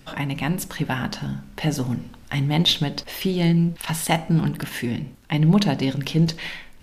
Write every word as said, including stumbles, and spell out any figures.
Eine ganz private Person. Ein Mensch mit vielen Facetten und Gefühlen. Eine Mutter, deren Kind